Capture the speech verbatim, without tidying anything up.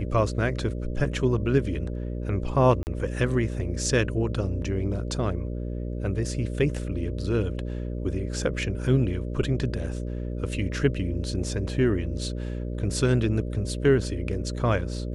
You pass an act of perpetual oblivion and pardon for everything said or done during that time, and this he faithfully observed, with the exception only of putting to death a few tribunes and centurions concerned in the conspiracy against Caius,